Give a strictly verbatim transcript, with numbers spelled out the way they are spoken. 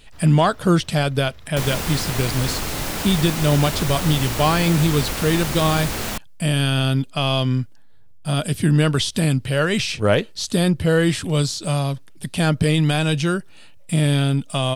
And Mark Hurst had that had that piece of business. He didn't know much about media buying. He was a creative guy. And um, uh, if you remember Stan Parrish, right? Stan Parrish was uh, the campaign manager, and uh,